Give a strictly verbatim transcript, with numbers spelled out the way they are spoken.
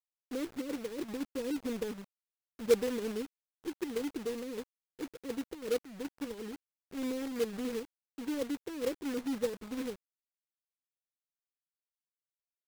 ਮੈਂ ਹਰ ਵਾਰ ਬੇਚੈਨ ਹੁੰਦਾ ਹਾਂ ਜਦੋਂ ਮੈਨੂੰ ਇਸ ਲਿੰਕ ਦੇ ਨਾਲ ਇੱਕ ਅਧਿਕਾਰਤ ਦਿੱਖ ਵਾਲੀ ਈਮੇਲ ਮਿਲਦੀ ਹੈ ਜੋ ਅਧਿਕਾਰਤ ਨਹੀਂ ਜਾਪਦੀ ਹੈ।